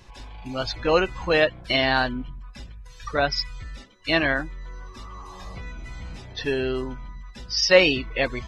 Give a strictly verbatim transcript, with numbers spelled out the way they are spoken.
You must go to quit and press enter to save everything.